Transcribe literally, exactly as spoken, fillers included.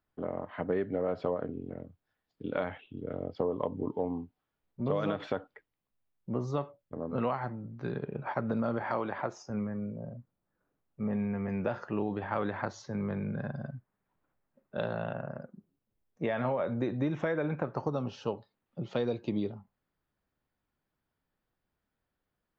حبايبنا بقى، سواء ال- الأهل، سواء الأب والأم، سواء بالظبط. نفسك. بالظبط. تمام. الواحد لحد ما بيحاول يحسن من من من دخله، بيحاول يحسن من آه يعني هو دي, دي الفايدة اللي انت بتاخدها من الشغل، الفايدة الكبيرة.